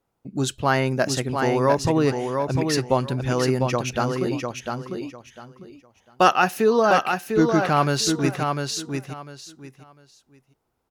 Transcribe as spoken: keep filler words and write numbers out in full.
was playing that was second playing forward role, probably a, role, a mix of Bontempelli and Josh Dunkley. Josh Dunkley. But I feel like I feel Buku like Khamis with Khamis with Khamis with Khamis with